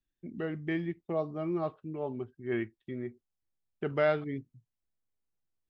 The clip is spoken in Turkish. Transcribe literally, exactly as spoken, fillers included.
böyle belli kuralların altında olması gerektiğini, işte beyaz